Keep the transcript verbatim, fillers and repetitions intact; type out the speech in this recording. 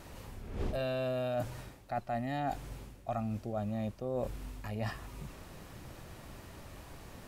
eh, katanya orang tuanya itu ayah